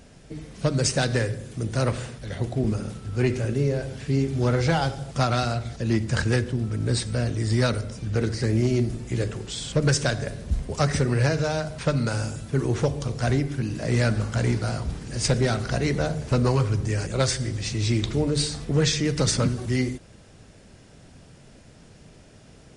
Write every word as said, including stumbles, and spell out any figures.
ثم استعداد من طرف الحكومة البريطانية في مراجعة قرار اللي اتخذته بالنسبة لزيارة البريطانيين إلى تونس. ثم استعداد، وأكثر من هذا فما في الأفق القريب في الأيام القريبة الأسابيع القريبة فما وفد رسمي باش يجي لتونس وباش يتصل ب